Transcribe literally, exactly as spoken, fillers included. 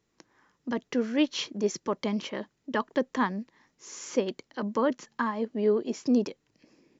But to reach this potential, Doctor Tan said a bird's eye view is needed.